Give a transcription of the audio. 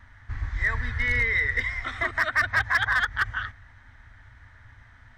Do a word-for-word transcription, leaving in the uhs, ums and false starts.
Yeah, we did.